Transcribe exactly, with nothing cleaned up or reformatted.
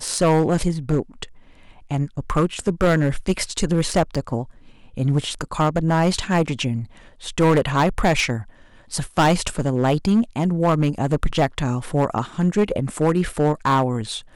sole of his boot and approached the burner fixed to the receptacle, in which the carbonized hydrogen, stored at high pressure, sufficed for the lighting and warming of the projectile for a hundred and forty-four hours.